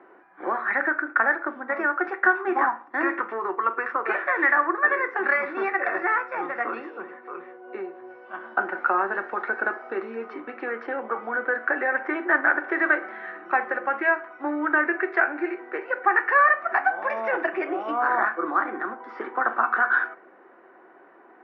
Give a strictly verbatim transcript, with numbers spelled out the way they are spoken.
அழகுக்கு கலருக்கு முன்னாடி அவ கொஞ்சம் கம்மி தான். கேட்டு போகுது புள்ள பேசாத. என்னடா உண்மைதானே சொல்றேன். நீ எனக்கு ராஜா இல்லடா நீ. அந்த காதல போட்டிருக்கிற பெரிய ஜிபிக்கு வச்சு உங்க மூணு பேர் கல்யாணத்தையும் நான் நடத்திடுவேன். கழுத்துல பாத்தியா மூணு அடுக்கு சங்கிலி பெரிய பணக்கார பொண்ணாதான் பிடிச்சிட்டு வந்திருக்கேன். நீ ஒரு மாதிரி நமக்கு சிரிப்போட பாக்குறான்.